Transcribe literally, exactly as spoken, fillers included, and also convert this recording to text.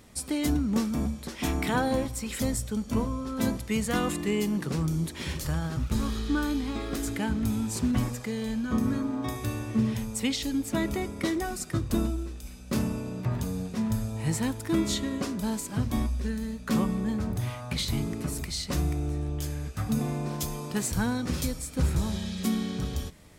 Aus dem Mund krallt sich fest und bohrt bis auf den Grund. Da pocht mein Herz ganz mitgenommen zwischen zwei Deckeln aus Karton. Es hat ganz schön was abbekommen, geschenkt ist geschenkt, das hab ich jetzt davon.